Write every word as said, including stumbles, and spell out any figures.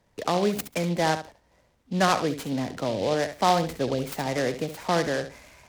we always end up not reaching that goal, or it falling to the wayside, or it gets harder.